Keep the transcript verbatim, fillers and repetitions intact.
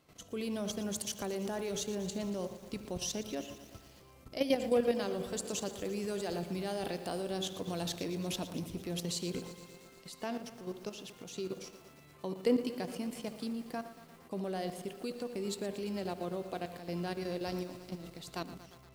masculinos de nuestros calendarios siguen siendo tipos serios, ellas vuelven a los gestos atrevidos y a las miradas retadoras como las que vimos a principios de siglo. Están los productos explosivos, auténtica ciencia química como la del circuito que Dies Berlin elaboró para el calendario del año en el que estamos.